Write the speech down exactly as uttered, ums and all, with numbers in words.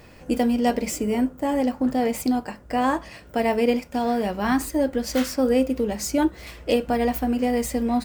y también la presidenta de la Junta de Vecinos de Cascada para ver el estado de avance del proceso de titulación eh, para la familia de Sermón